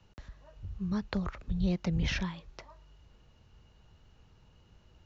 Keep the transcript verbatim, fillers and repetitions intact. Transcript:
motor мне это мешает